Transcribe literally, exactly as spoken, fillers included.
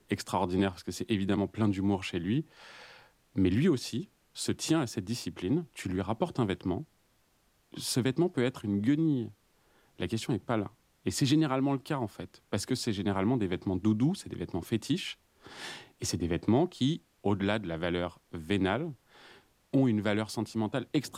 extraordinaire parce que c'est évidemment plein d'humour chez lui. Mais lui aussi se tient à cette discipline. Tu lui rapportes un vêtement. Ce vêtement peut être une guenille. La question n'est pas là. Et c'est généralement le cas, en fait. Parce que c'est généralement des vêtements doudous, c'est des vêtements fétiches. Et c'est des vêtements qui, au-delà de la valeur vénale, ont une valeur sentimentale extraordinaire.